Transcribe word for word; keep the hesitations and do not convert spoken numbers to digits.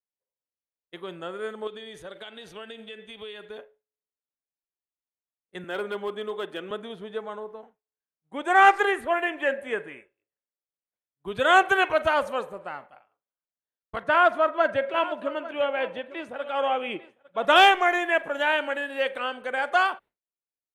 એ કોઈ નરેન્દ્ર મોદીની સરકારની સ્વર્ણિમ જયંતિ ભાઈ હતી? એ નરેન્દ્ર મોદીનો કોઈ જન્મદિવસ ઉજવવાનો હતો? ગુજરાતની સ્વર્ણિમ જયંતિ હતી. ગુજરાતને પચાસ વર્ષ થતા હતા. પચાસ વર્ષમાં જેટલા મુખ્યમંત્રીઓ આવ્યા, જેટલી સરકારો આવી, બધાએ મળીને પ્રજાએ મળીને જે કામ કર્યા હતા